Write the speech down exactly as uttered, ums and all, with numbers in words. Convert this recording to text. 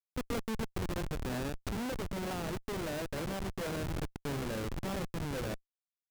சின்ன பசங்களா ஐபிஎல்ல டைனாமிக் விளையாடுற விமான